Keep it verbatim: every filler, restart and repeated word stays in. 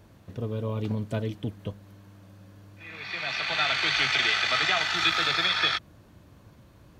proverò a rimontare il tutto. Insieme a Saponara, questo è il tridente, ma vediamo più dettagliatamente